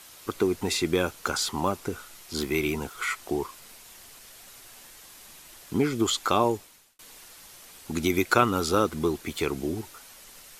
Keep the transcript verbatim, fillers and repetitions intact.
на себя косматых звериных шкур. Между скал, где века назад был Петербург,